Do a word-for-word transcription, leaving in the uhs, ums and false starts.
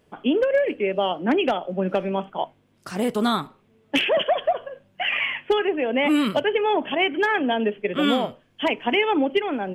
インド料理といえば何が思い浮かびますか？カレーとナンそうですよね、うん、私もカレーとナンなんですけれども、うん、はい、カレーはもちろんなん